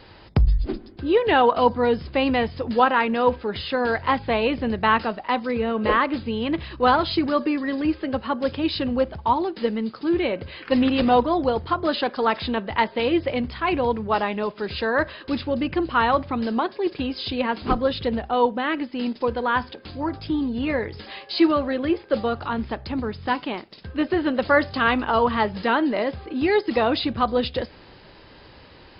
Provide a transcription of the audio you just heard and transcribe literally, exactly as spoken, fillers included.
You know Oprah's famous What I Know For Sure essays in the back of every O magazine. Well, she will be releasing a publication with all of them included. The media mogul will publish a collection of the essays entitled What I Know For Sure, which will be compiled from the monthly piece she has published in the O magazine for the last fourteen years. She will release the book on September second. This isn't the first time O has done this. Years ago, she published a